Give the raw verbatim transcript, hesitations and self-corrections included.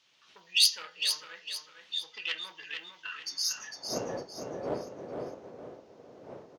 Augustin et André sont également devenus artistes.